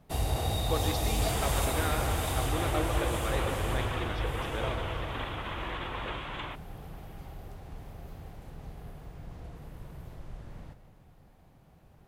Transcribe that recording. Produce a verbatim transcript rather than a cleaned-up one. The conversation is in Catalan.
Consisteix a caminar amb una taula per la paret amb una inclinació considerable.